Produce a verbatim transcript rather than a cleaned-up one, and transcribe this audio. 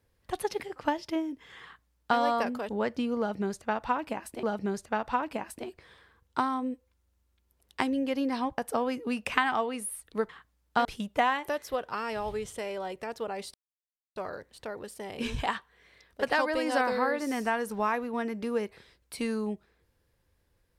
That's such a good question. I um, like that question. What do you love most about podcasting? Love most about podcasting? Um, I mean, getting to help. That's always, we kind of always repeat that. That's what I always say. Like, that's what I start, start with saying. Yeah. Like, but that really is others. Our heart in it. That is why we want to do it, to